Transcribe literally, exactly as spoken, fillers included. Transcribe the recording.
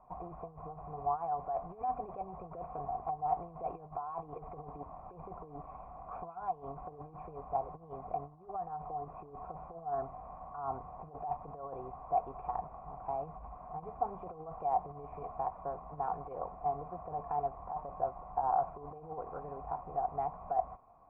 do things once in a while, but you're not going to get anything good from them, and that means that your body is going to be basically crying for the nutrients that it needs, and you are not going to perform um, to the best abilities that you can, okay? I just wanted you to look at the nutrient facts for Mountain Dew, and this is going to kind of preface of uh, our food label, what we're going to be talking about next, but